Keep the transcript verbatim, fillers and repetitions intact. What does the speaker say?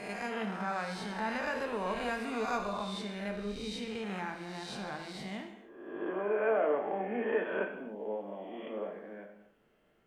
အဲ့ဒါညီမပါရှင်ဒါနဲ့ပတ်သက်လို့ပြည်သူ့ရွေးကောက်ပွဲကော်မရှင်နဲ့ဘယ်လိုတည်ရှိနေရလဲရှိပါလဲရှင်